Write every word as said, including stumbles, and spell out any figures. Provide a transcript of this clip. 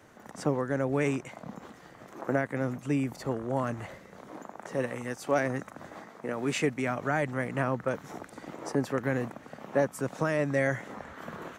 So we're gonna wait. We're not gonna leave till one today. That's why, you know, we should be out riding right now, but since we're gonna, that's the plan there.